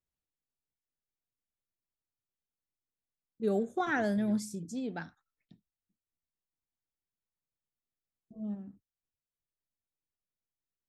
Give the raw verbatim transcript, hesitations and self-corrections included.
硫化的那种洗剂吧。嗯，